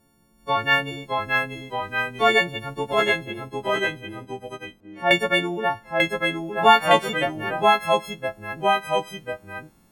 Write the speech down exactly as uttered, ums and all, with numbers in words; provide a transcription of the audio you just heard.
ก็ยังเห็นทำตัวก็ยังเห็นทำตัวก็ยังเห็นทำตัวปกติใครจะไปรู้ล่ะใครจะไปรู้ล่ะว่าเขาคิดแบบนั้นว่าเขาคิดแบบนั้นว่าเขาคิดแบบนั้น